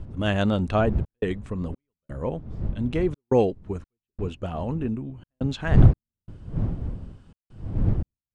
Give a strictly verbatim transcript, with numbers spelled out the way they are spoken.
The man untied the pig from the wheelbarrow and gave the rope with which it was bound into Hen's hand.